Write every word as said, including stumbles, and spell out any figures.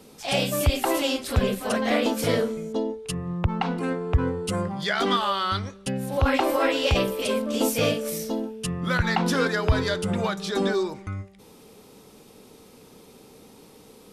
eight sixteen twenty-four thirty-two. Yeah, man. forty forty-eight fifty-six. Learn it to you when you do what you do.